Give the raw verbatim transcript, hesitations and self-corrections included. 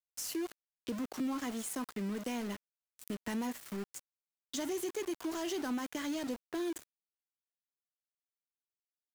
sûr est beaucoup moins ravissant que le modèle. Ce n'est pas ma faute. J'avais été découragée dans ma carrière de peintre